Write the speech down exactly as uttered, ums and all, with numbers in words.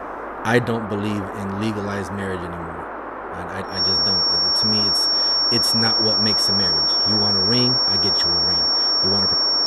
I don't believe in legalized marriage anymore. I, I, I just don't. It, to me, it's it's not what makes a marriage. You want a ring, I get you a ring. You want to